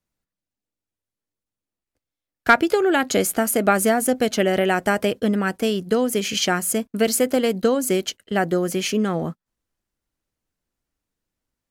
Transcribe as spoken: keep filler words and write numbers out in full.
Capitolul acesta se bazează pe cele relatate în Matei douăzeci și șase, versetele douăzeci la douăzeci și nouă.